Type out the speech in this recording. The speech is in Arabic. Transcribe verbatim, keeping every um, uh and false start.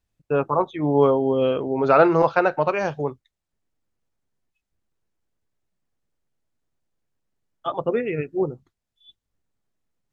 فرنسي و- و- ومزعلان ان هو خانك، ما طبيعي هيخونك. اه، ما طبيعي هيخونك.